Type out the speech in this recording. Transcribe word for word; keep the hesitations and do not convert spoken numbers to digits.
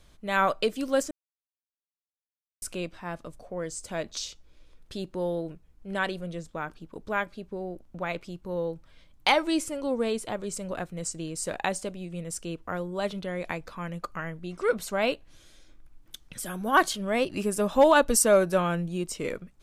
Now, if you listen to Escape have, of course, touched people, not even just black people, black people, white people, every single race, every single ethnicity. So S W V and Escape are legendary, iconic R and B groups, right? So I'm watching, right? Because the whole episode's on YouTube.